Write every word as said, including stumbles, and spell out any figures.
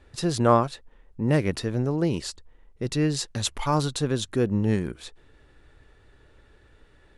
It is not negative in the least. It is as positive as good news.